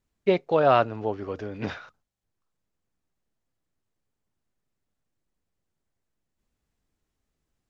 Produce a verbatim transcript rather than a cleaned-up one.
깨 꺼야 하는 법이거든.